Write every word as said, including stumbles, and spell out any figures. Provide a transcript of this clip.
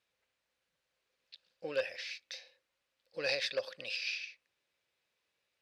Ulehest, ulehest Loch Nish.